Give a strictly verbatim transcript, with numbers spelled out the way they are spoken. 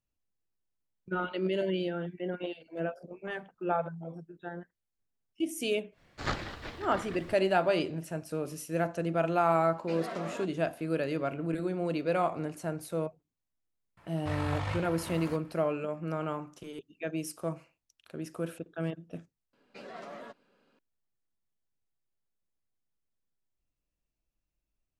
No, nemmeno io, nemmeno io, non me la sono mai accollata una cosa del genere. Sì, sì. No, sì, per carità, poi nel senso, se si tratta di parlare con sconosciuti, cioè, figurati, io parlo pure con i muri, però nel senso, eh, è più una questione di controllo. No, no, ti, ti capisco, capisco perfettamente.